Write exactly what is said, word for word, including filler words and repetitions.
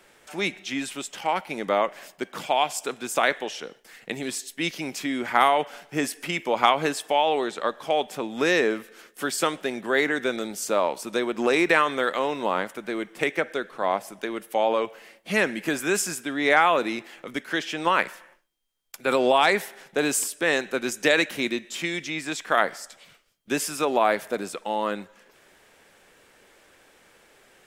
week, Jesus was talking about the cost of discipleship. And he was speaking to how his people, how his followers are called to live for something greater than themselves. That they would lay down their own life, that they would take up their cross, that they would follow him. Because this is the reality of the Christian life. That a life that is spent, that is dedicated to Jesus Christ, this is a life that is on